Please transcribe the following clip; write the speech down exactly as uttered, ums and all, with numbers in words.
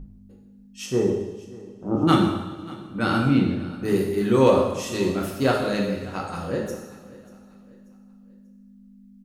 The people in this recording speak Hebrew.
שמאמין באלוה שמבטיח להם את הארץ,